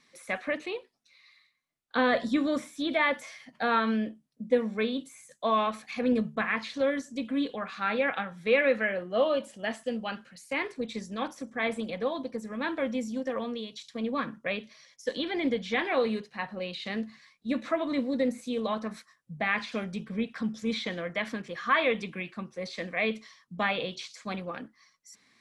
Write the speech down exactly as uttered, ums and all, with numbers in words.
separately, uh, you will see that um, the rates of having a bachelor's degree or higher are very, very low. It's less than one percent, which is not surprising at all, because remember, these youth are only age twenty-one, right? So even in the general youth population, you probably wouldn't see a lot of bachelor degree completion, or definitely higher degree completion, right, by age twenty-one.